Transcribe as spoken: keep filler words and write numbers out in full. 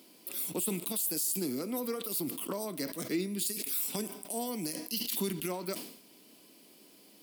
og som kaster snøen overalt, og som klager på høy musikk. Han aner ikke hvor bra det